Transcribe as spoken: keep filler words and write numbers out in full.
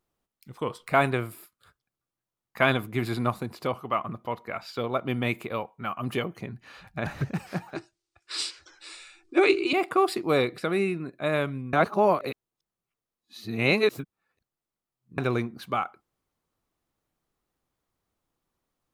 Of course. Kind of kind of gives us nothing to talk about on the podcast, so let me make it up. No, I'm joking. Uh, no, yeah, of course it works. I mean, um, I thought it kind of links back